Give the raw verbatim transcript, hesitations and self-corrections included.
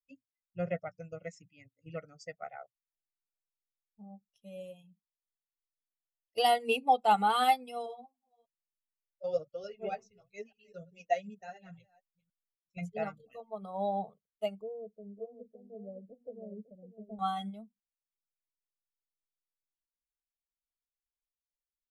y lo reparto en dos recipientes y lo horneo separado. Ok. ¿El mismo tamaño? Todo, todo igual, sino que divido mitad y mitad de la mitad. Sino que como no, tengo, tengo, tengo como diferentes tamaños.